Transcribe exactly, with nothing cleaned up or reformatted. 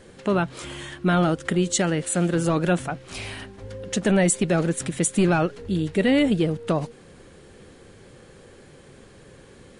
Mala otkrića Aleksandra Zografa. četrnaesti Beogradski festival igre je u toku.